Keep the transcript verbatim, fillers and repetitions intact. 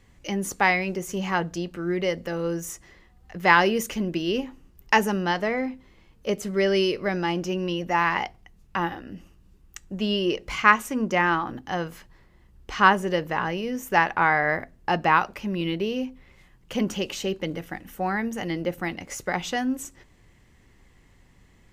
inspiring to see how deep-rooted those values can be. As a mother, it's really reminding me that um, the passing down of positive values that are about community can take shape in different forms and in different expressions.